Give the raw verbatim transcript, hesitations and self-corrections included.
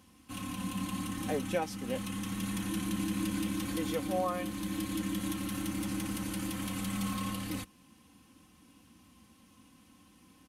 I adjusted it. Here's your horn.